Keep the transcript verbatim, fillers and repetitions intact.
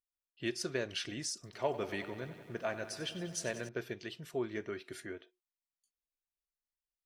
Hierzu werden Schließ- und Kaubewegungen mit einer zwischen den Zähnen befindlichen Folie durchgeführt.